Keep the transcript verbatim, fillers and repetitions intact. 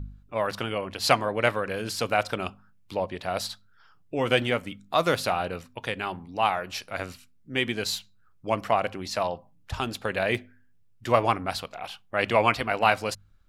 or it's going to go into summer, whatever it is. So that's going to blow up your test. Or then you have the other side of, okay, now I'm large. I have maybe this one product and we sell tons per day. Do I want to mess with that, right? Do I want to take my live list